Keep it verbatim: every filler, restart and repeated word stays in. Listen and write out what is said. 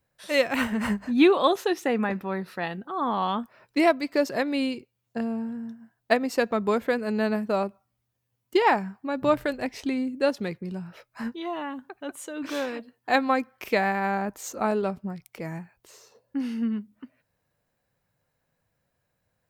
Yeah. You also say my boyfriend. Aw. Yeah, because Emmy, uh, Emmy said my boyfriend, and then I thought, yeah, my boyfriend actually does make me laugh. Yeah, that's so good. And my cats. I love my cats.